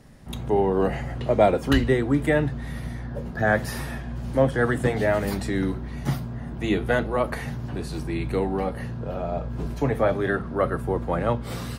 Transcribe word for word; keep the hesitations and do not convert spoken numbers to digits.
for about a three-day weekend. Packed most everything down into the event ruck. This is the Go Ruck uh, twenty-five liter Rucker four point oh.